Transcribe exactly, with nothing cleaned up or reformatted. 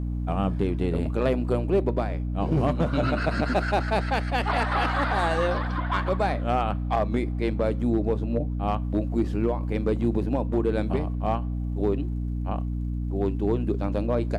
Ah, betul betul. Kelai muka kelai bye-bye. Oh. Bye-bye. Ah, ambil kain baju apa semua. Ah, bungkus seluar kain baju apa semua, bu dalam beg. Ah, turun. Ah, turun-turun duduk tangga-tangga ikat